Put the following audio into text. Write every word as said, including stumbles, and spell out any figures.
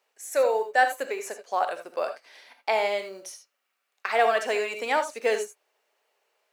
So that's the basic plot of the book. And I don't want to tell you anything else because